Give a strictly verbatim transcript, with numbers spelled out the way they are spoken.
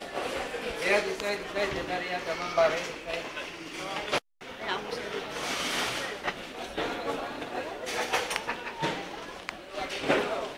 Yeah, this side, this side, this area, tamang bare, this side.